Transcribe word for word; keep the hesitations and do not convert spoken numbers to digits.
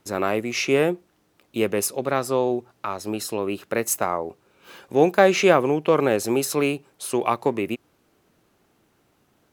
za najvyššie je bez obrazov a zmyslových predstav. Vonkajšie a vnútorné zmysly sú akoby